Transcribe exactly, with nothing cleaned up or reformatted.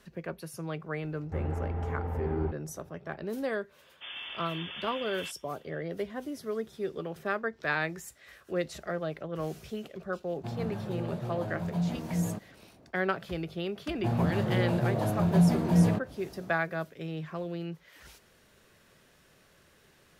to pick up just some like random things like cat food and stuff like that. And in their um, dollar spot area, they had these really cute little fabric bags, which are like a little pink and purple candy cane with holographic cheeks. Or not candy cane, candy corn. And I just thought this would be super cute to bag up a Halloween